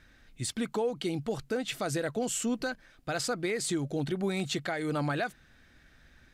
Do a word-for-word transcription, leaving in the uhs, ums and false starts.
Explicou que é importante fazer a consulta para saber se o contribuinte caiu na malha